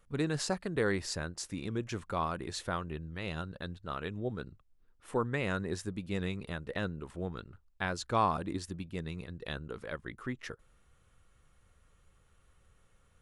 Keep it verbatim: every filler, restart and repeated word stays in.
But in a secondary sense, the image of God is found in man and not in woman. For man is the beginning and end of woman, as God is the beginning and end of every creature.